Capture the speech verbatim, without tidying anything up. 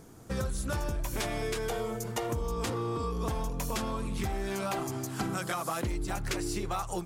Говорить я красиво умею.